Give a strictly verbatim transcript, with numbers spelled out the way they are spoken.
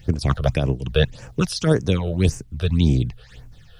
I'm going to talk about that a little bit. Let's start, though, with the need.